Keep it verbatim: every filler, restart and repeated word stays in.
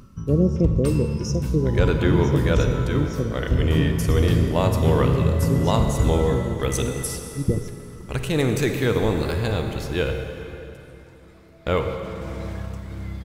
We gotta do what we gotta do. Alright, we need, so we need lots more residents. Lots more residents. But I can't even take care of the ones I have just yet. Oh.